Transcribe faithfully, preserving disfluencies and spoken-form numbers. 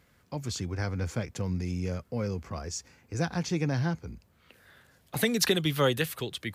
obviously would have an effect on the uh, oil price. Is that actually going to happen? I think it's going to be very difficult, to be